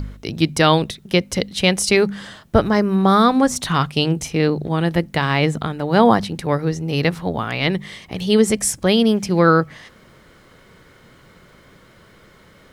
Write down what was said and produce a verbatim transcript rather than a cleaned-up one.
you don't get a chance to. But my mom was talking to one of the guys on the whale watching tour who's Native Hawaiian, and he was explaining to her